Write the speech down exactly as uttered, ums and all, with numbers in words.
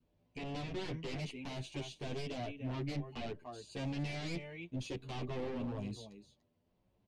A number of Danish pastors studied at Morgan Park Seminary in Chicago, Illinois.